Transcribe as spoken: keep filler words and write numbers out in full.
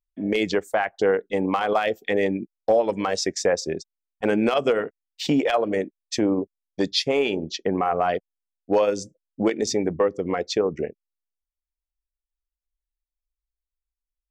major factor in my life and in all of my successes. And another key element to the change in my life was witnessing the birth of my children.